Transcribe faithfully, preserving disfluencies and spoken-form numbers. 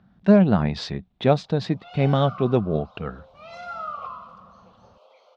There lies it, just as it came out of the water.